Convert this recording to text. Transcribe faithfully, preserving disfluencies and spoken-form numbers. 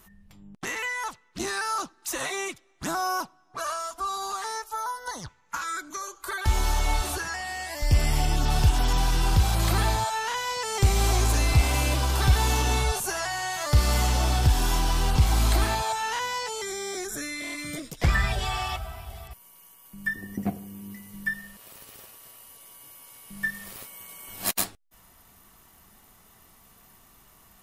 If you take your love away from me, I go crazy, crazy, crazy, crazy.